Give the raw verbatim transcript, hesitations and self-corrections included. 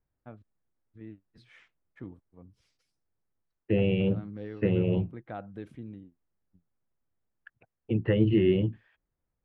às vezes chuva. Então é Sim, meio, meio sim, complicado definir. entendi.